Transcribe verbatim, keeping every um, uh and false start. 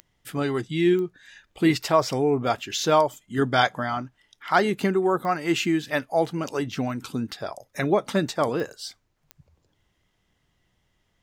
Familiar with you, please tell us a little about yourself, your background, how you came to work on issues, and ultimately join Clintel, and what Clintel is.